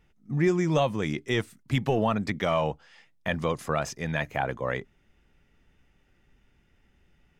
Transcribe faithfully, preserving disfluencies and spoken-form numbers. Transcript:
really lovely if people wanted to go and vote for us in that category.